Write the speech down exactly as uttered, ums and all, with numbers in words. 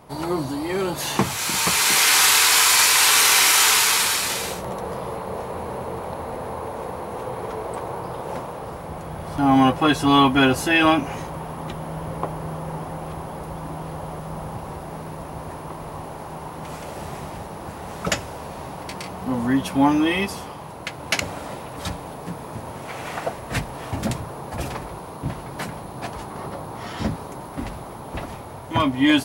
Move the units. Now I'm going to place a little bit of sealant. Over each one of these. I'm going to use